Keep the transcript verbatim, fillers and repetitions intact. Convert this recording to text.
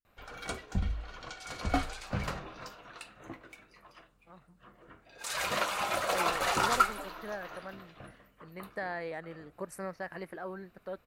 وبرضه غير كده كمان ان انت يعني الكورس اللي انا قلت لك عليه في الاول، انت بتقعد